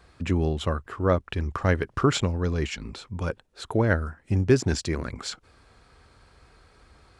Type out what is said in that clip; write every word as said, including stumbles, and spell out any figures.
Individuals are corrupt in private personal relations, but square in business dealings.